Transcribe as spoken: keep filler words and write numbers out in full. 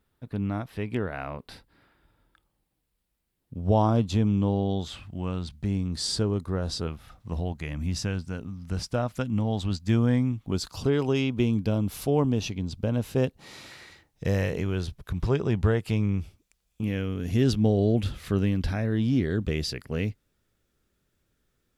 I could not figure out why Jim Knowles was being so aggressive the whole game. He says that the stuff that Knowles was doing was clearly being done for Michigan's benefit. Uh, it was completely breaking, you know, his mold for the entire year, basically.